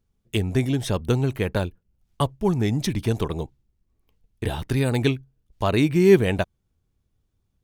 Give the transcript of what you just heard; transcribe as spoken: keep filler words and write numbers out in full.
എന്തെങ്കിലും ശബ്ദങ്ങൾ കേട്ടാൽ അപ്പോൾ നെഞ്ചിടിക്കാൻ തുടങ്ങും. രാത്രിയാണെങ്കിൽ പറയുകയേ വേണ്ട.